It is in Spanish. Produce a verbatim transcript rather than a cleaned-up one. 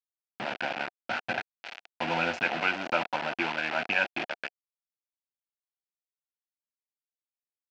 O come lo stai comprando informativo, me lo immagino.